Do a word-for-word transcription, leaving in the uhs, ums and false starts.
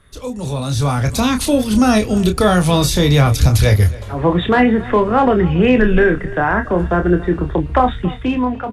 Het is ook nog wel een zware taak volgens mij om de kar van het C D A te gaan trekken. Nou, volgens mij is het vooral een hele leuke taak, want we hebben natuurlijk een fantastisch team om